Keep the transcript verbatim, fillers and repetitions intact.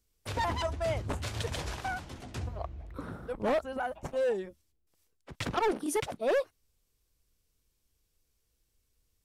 Damn it! The box is at two. Oh, he's at A?